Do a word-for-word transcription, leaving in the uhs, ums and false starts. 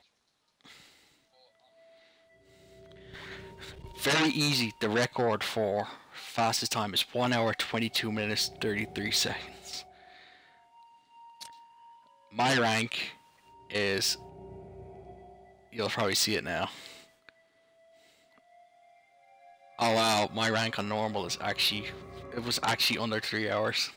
Very easy. The record for fastest time is one hour twenty-two minutes thirty-three seconds. My rank is, you'll probably see it now. Oh wow, my rank on normal is actually, it was actually under three hours.